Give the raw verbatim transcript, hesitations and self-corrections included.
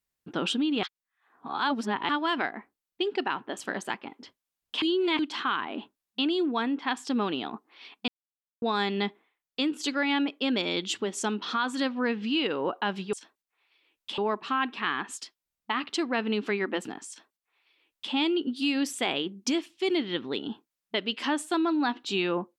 social media. Well, I was not. However, think about this for a second. Can we now tie any one testimonial and one Instagram image with some positive review of your, your podcast back to revenue for your business? Can you say definitively that because someone left you